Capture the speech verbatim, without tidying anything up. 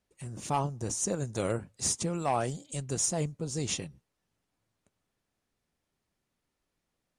and found the cylinder still lying in the same position.